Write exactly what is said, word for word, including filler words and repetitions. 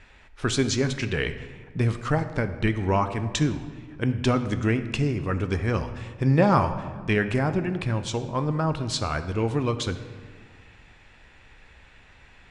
For since yesterday they have cracked that big rock in two, and dug the great cave under the hill, and now they are gathered in council on the mountainside that overlooks it.